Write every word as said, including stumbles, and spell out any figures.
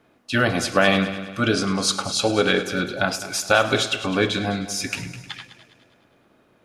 During his reign, Buddhism was consolidated as the established religion in Sikkim.